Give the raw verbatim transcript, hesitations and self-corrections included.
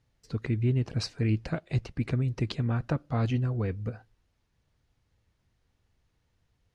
che viene trasferita è tipicamente chiamata pagina web.